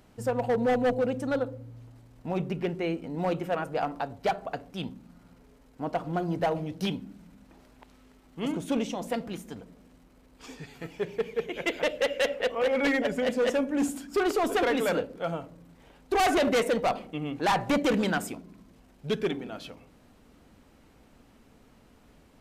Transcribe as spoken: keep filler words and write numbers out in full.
ci sa loxo moo moo ko rëcc na la mooy diggante mooy différence bi am ak jàpp ak tiim moo tax mag ñi daaw ñu tiim parce que solution simpliste la solution simpliste solution simpliste la troisième des seen pap la détermination détermination